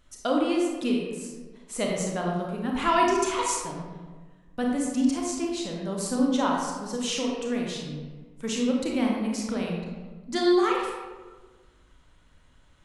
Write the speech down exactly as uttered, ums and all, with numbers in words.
Odious gigs, said Isabella, looking up. How I detest them! But this detestation, though so just, was of short duration, for she looked again and exclaimed, Delightful!